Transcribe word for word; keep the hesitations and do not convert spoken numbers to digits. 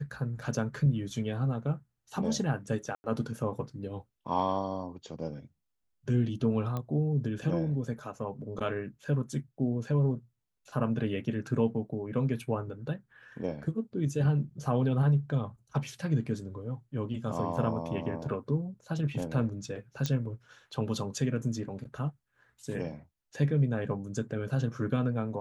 한 가장 큰 이유 중에 하나가 네. 사무실에 앉아있지 않아도 돼서거든요. 아, 그쵸. 네네. 늘 이동을 하고 늘 새로운 네. 곳에 가서 뭔가를 새로 찍고 새로 사람들의 얘기를 들어보고 이런 게 좋았는데 네. 그것도 이제 한 사, 오 년 하니까 다 비슷하게 느껴지는 거예요. 여기 가서 이 사람한테 얘기를 아, 들어도 사실 비슷한 네네. 문제, 사실 뭐 정보 정책이라든지 이런 게 다 이제 네. 세금이나 이런 문제 때문에 사실 불가능한 거